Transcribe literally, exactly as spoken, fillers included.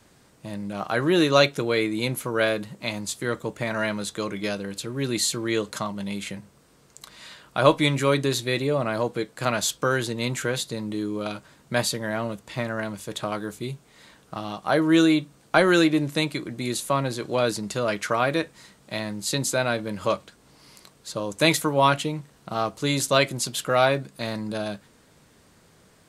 And uh, I really like the way the infrared and spherical panoramas go together. It's a really surreal combination. I hope you enjoyed this video, and I hope it kind of spurs an interest into uh, messing around with panorama photography. Uh, I really, I really didn't think it would be as fun as it was until I tried it, and since then I've been hooked. So thanks for watching. Uh, please like and subscribe, and uh,